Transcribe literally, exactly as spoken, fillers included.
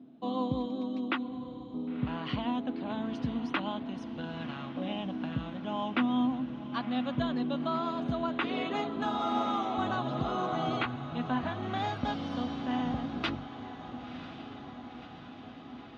Oh, I had the courage to start this, but I went about it all wrong. I've never done it before, so I didn't know what I was doing. If I hadn't messed up so bad,